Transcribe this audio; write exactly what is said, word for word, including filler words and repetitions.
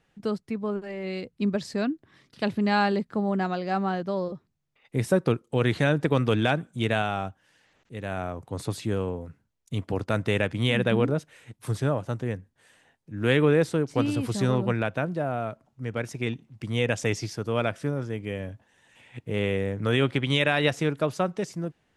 dos tipos de inversión, que al final es como una amalgama de todo. Exacto. Originalmente cuando LAN y era, era con socio importante, era Piñera, ¿te Ujú. acuerdas? Funcionaba bastante bien. Luego de eso, cuando se Sí, sí me fusionó acuerdo. con Latam, ya me parece que el- Piñera se deshizo toda la acción, así que eh, no digo que Piñera haya sido el causante, sino